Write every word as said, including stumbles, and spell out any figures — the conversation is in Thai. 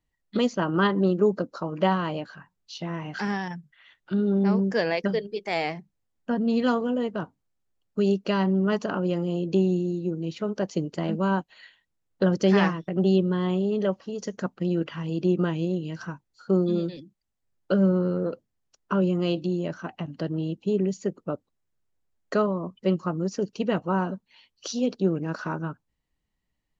ไม่สามารถมีลูกกับเขาได้อะค่ะใช่อ่ค่ะาอืมแล้วเกิดอะไรแล้วขึ้นพี่แต่ตอนนี้เราก็เลยแบบคุยกันว่าจะเอายังไงดีอยู่ในช่วงตัดสินใจอืว่ามเราจะหย่ากัค่ะนดีไหมแล้วพี่จะกลับมาอยู่ไทยดีไหมอย่างเงี้ยค่ะคืออืมเออเอายังไงดีอะค่ะแอมตอนนี้พี่รู้สึกแบบก็เป็นความรู้สึกที่แบบว่าเครียดอยู่นะคะแบบ